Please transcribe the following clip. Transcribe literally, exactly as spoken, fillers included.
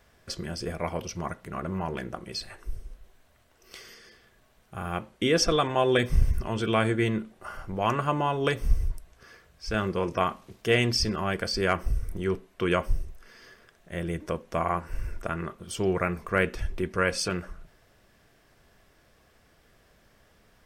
siihen rahoitusmarkkinoiden mallintamiseen. I S L-malli on sillä hyvin vanha malli. Se on tuolta Keynesin aikaisia juttuja, eli tota, tämän suuren Great Depression